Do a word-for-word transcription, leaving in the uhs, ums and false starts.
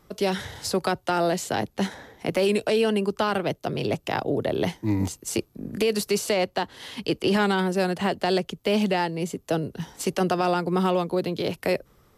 ja sukat tallessa, että, että ei, ei ole niinku tarvetta millekään uudelle. Mm. Si, tietysti se, että et ihanaahan se on, että tällekin tehdään, niin sitten on, sit on tavallaan, kun mä haluan kuitenkin ehkä